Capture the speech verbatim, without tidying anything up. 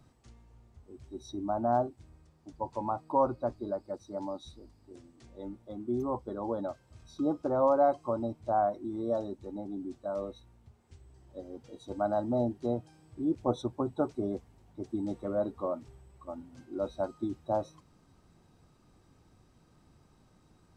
este, semanal, un poco más corta que la que hacíamos este, en, en vivo, pero bueno, siempre ahora con esta idea de tener invitados eh, semanalmente, y por supuesto que, que tiene que ver con, con los artistas